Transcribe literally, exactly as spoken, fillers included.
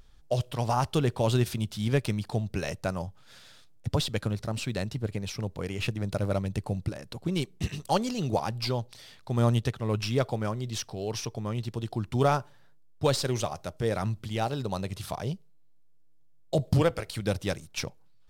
ho trovato le cose definitive che mi completano. E poi si beccano il tram sui denti perché nessuno poi riesce a diventare veramente completo. Quindi ogni linguaggio, come ogni tecnologia, come ogni discorso, come ogni tipo di cultura, può essere usata per ampliare le domande che ti fai, oppure per chiuderti a riccio.